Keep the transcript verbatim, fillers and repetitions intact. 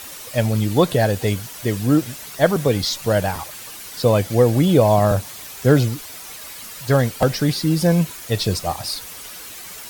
And when you look at it, they, they root, everybody's spread out. So like where we are, there's during archery season, it's just us.